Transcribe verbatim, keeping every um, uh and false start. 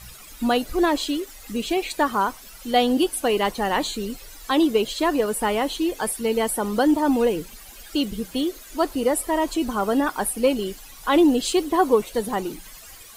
मैथुनाशी, विशेषतः लैंगिक स्वैराचाराशी आणि वेश्याव्यवसायाशी असलेल्या संबंधामुळे ती भीती व तिरस्काराची भावना असलेली आणि निषिद्ध गोष्ट झाली.